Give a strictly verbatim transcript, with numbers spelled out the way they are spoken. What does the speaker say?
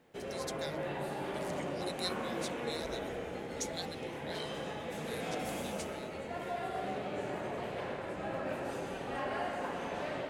These two guys, if you want to get around somebody that are trying to do right,